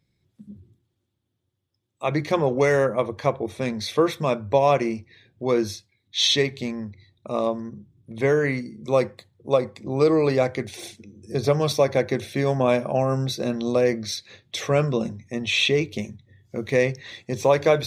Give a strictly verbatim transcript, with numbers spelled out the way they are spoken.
I become aware of a couple things. First, my body was shaking, um, very like like literally I could. It's almost like I could feel my arms and legs trembling and shaking. Okay, it's like I've